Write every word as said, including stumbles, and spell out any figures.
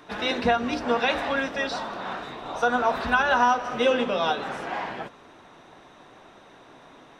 Den Kern nicht nur rechtspolitisch, sondern auch knallhart neoliberal ist.